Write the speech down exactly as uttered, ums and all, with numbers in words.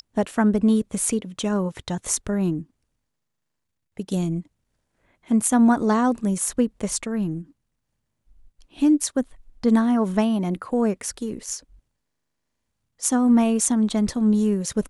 that from beneath the seat of Jove doth spring. Begin, and somewhat loudly sweep the string. Hence with denial vain and coy excuse. So may some gentle muse with